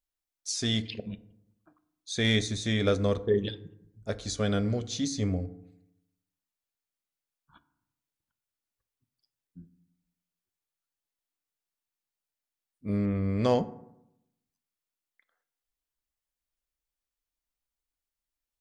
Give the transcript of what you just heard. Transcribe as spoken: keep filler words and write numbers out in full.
Sí, sí, sí, sí, las norteñas. Aquí suenan muchísimo. Mm, no.